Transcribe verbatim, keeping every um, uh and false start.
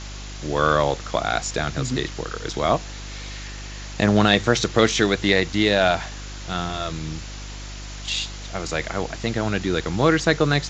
world-class downhill mm-hmm. skateboarder as well. And when I first approached her with the idea, um, she, I was like, I, I think I want to do like a motorcycle next